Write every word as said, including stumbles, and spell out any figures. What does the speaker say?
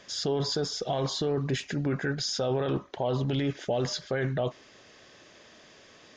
Sources also distributed several possibly falsified documents.